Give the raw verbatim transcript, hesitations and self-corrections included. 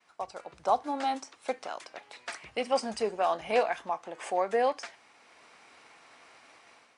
wat er op dat moment verteld werd. Dit was natuurlijk wel een heel erg makkelijk voorbeeld.